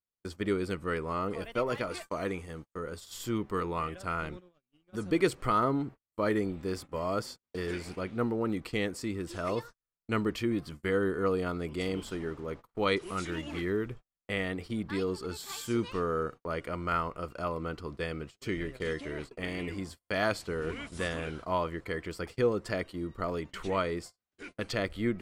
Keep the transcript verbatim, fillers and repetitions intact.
this video isn't very long. It felt like I was fighting him for a super long time. The biggest problem fighting this boss is, like, number one, you can't see his health. Number two, it's very early on in the game, so you're like quite under geared, and he deals a super like amount of elemental damage to your characters, and he's faster than all of your characters. Like, he'll attack you probably twice, attack you